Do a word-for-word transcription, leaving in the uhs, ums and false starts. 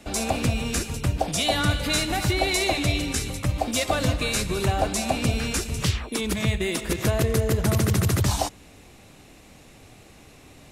ये आंखें नशीली, ये पलकें गुलाबी, इन्हें देख कर